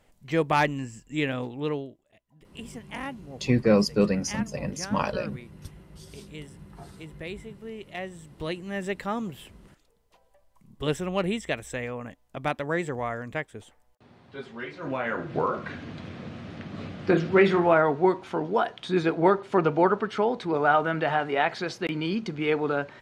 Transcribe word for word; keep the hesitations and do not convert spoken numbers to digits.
Joe Biden's, you know, little... He's an admiral. Two girls building something and smiling. Is, is basically as blatant as it comes. Listen to what he's got to say on it, about the razor wire in Texas. Does razor wire work? Does razor wire work for what? Does it work for the Border Patrol to allow them to have the access they need to be able to